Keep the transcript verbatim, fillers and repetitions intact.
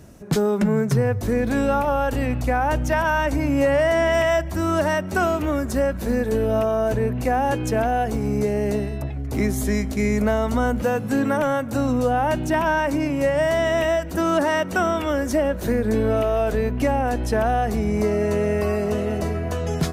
तो मुझे फिर और क्या चाहिए, तू है तो मुझे फिर और क्या चाहिए। किसी की ना मदद ना दुआ चाहिए, तू है तो मुझे फिर और क्या चाहिए।